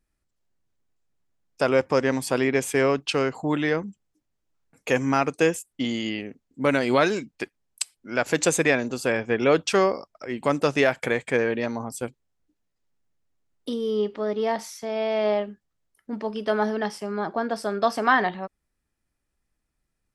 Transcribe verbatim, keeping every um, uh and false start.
Tal vez podríamos salir ese ocho de julio, que es martes, y bueno, igual te- las fechas serían entonces desde el ocho. ¿Y cuántos días crees que deberíamos hacer? Y podría ser un poquito más de una semana. ¿Cuántas son? Dos semanas. la-